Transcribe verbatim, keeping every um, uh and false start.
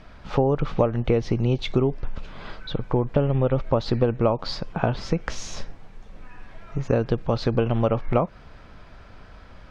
four volunteers in each group, so total number of possible blocks are six. These are the possible number of blocks.